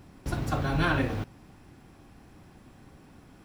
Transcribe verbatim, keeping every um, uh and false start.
สัปดาห์หน้าเลย